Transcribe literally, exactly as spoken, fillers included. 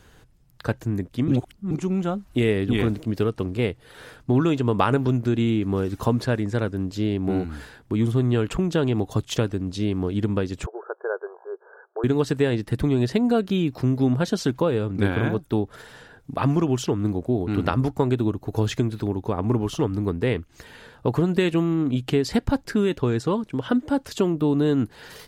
같은 느낌? 공중전? 예, 좀 예. 그런 느낌이 들었던 게, 뭐 물론 이제 뭐 많은 분들이 뭐 검찰 인사라든지 뭐, 음. 뭐 윤석열 총장의 뭐 거취라든지 뭐 이른바 이제 조국 사태라든지 뭐 이런 것에 대한 이제 대통령의 생각이 궁금하셨을 거예요. 근데 네. 그런 것도 안 물어볼 수는 없는 거고, 또 음. 남북 관계도 그렇고 거시경제도 그렇고 안 물어볼 수는 없는 건데, 어, 그런데 좀 이렇게 세 파트에 더해서 좀 한 파트 정도는